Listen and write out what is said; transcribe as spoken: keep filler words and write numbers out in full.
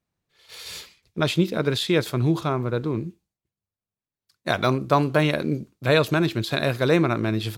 En als je niet adresseert van hoe gaan we dat doen, ja, dan, dan ben je, wij als management zijn eigenlijk alleen maar aan het managen